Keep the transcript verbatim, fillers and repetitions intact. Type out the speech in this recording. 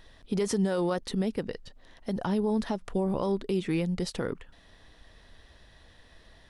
He doesn't know what to make of it, and I won't have poor old Adrian disturbed.